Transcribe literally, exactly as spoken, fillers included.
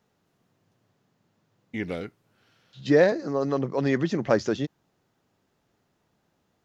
You know. Yeah, and on, on, the, on the original PlayStation.